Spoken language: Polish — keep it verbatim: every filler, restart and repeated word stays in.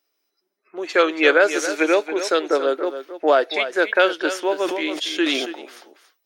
Musiał nieraz z wyroku sądowego płacić za każde słowo pięć szylingów.